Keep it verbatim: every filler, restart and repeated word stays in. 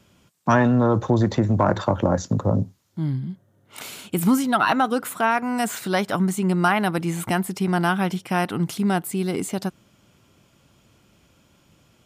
einen positiven Beitrag leisten können. Mhm. Jetzt muss ich noch einmal rückfragen, ist vielleicht auch ein bisschen gemein, aber dieses ganze Thema Nachhaltigkeit und Klimaziele ist ja tatsächlich